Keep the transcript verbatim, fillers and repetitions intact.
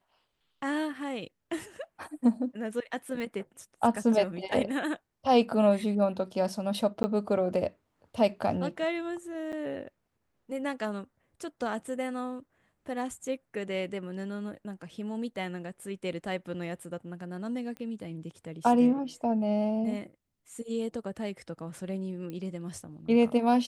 ああ、はい。なぞり集めてちょっと使っ集めちゃうみたいて、な。体育の授業の時はそのショップ袋で体育館にわ行く。かります。で、なんかあの、ちょっと厚手のプラスチックで、でも布のなんか紐みたいなのがついてるタイプのやつだと、なんか斜め掛けみたいにできたりありして、ましたね。ね、水泳とか体育とかはそれに入れてましたもん、なんか。入れてまし